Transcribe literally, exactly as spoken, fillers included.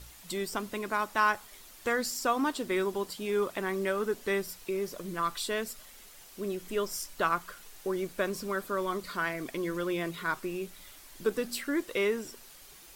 do something about that. There's so much available to you, and I know that this is obnoxious when you feel stuck or you've been somewhere for a long time and you're really unhappy. But the truth is,